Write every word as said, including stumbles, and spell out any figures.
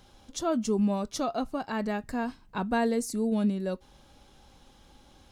Tsɔ dzomɔ tsɔ eƒe aɖaka abe ale si wowɔnɛ le